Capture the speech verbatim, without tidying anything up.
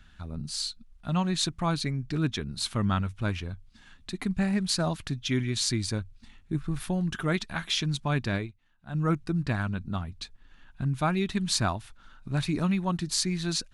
talents, and on his surprising diligence for a man of pleasure, to compare himself to Julius Caesar, who performed great actions by day and wrote them down at night, and valued himself that he only wanted Caesar's